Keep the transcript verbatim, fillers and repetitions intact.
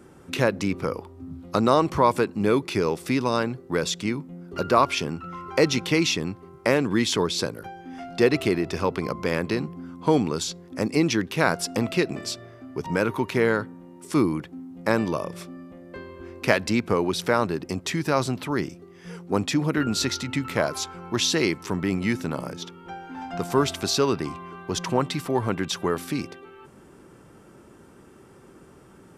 Cat Depot, a nonprofit no-kill feline rescue, adoption, education, and resource center dedicated to helping abandoned, homeless, and injured cats and kittens with medical care, food, and love. Cat Depot was founded in two thousand three when two hundred sixty-two cats were saved from being euthanized. The first facility was twenty-four hundred square feet.